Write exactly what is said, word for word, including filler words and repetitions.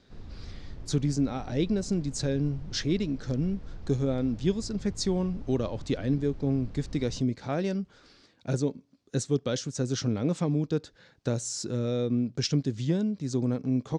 Zu diesen Ereignissen, die Zellen schädigen können, gehören Virusinfektionen oder auch die Einwirkung giftiger Chemikalien. Also es wird beispielsweise schon lange vermutet, dass ähm, bestimmte Viren, die sogenannten